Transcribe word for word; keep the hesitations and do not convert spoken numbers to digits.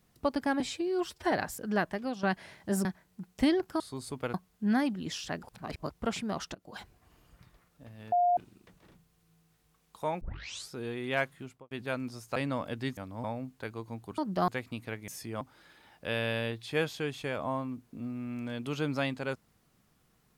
spotykamy się już teraz, dlatego że z tylko super najbliższego. Prosimy o szczegóły. Konkurs, jak już powiedziano, zostaje edycją tego konkursu do technik regionalnych. Cieszy się on dużym zainteresowaniem